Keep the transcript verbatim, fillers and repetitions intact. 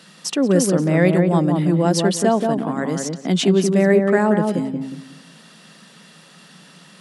Mister Whistler married a woman who was herself an artist, and she was very proud of him.